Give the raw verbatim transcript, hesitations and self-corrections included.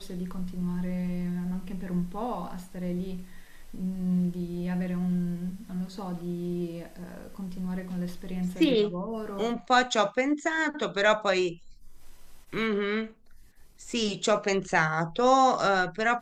di continuare anche per un po' a stare lì, mh, di avere un, non lo so, di eh, continuare con l'esperienza di Sì, lavoro. un po' ci ho pensato, però poi mhm, sì, ci ho pensato, eh, però